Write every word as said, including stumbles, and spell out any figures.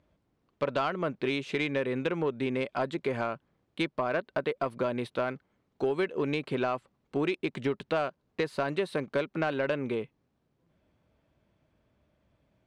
ਪ੍ਰਧਾਨ ਮੰਤਰੀ ਸ਼੍ਰੀ ਨਰਿੰਦਰ ਮੋਦੀ ਨੇ ਅੱਜ ਕਿਹਾ ਕਿ ਭਾਰਤ ਅਤੇ ਅਫ਼ਗ਼ਾਨਿਸਤਾਨ ਕੋਵਿਡ ਉੱਨੀ ਖਿਲਾਫ ਪੂਰੀ ਇਕਜੁੱਟਤਾ ਤੇ ਸਾਂਝੇ ਸੰਕਲਪ ਨਾਲ ਲੜਨਗੇ।